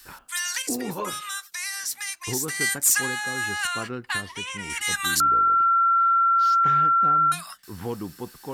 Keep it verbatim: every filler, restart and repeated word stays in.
Hugo. Hugo se tak polekal, že spadl, částečně už opilý do vody. Stál tam, vodu pod kolem.